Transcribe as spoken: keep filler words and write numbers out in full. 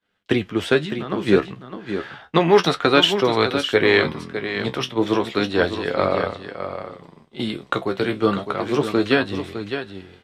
три плюс один, ну, верно. Ну, верно. Ну, можно сказать, ну, что можно это, сказать, скорее, что это скорее не то чтобы взрослые дяди, а, а и какой-то ребенок, какой-то а взрослые дяди. Взрослые дяди